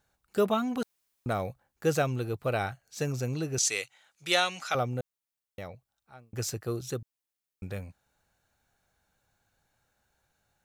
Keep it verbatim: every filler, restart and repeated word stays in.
गोबां बोसोरनि उनाव गोजाम लोगोफोरा जोंजों लोगोसे ब्याम खालामनो फैनायाव आं गोसोखौ जोबोद मोजां मोनदों।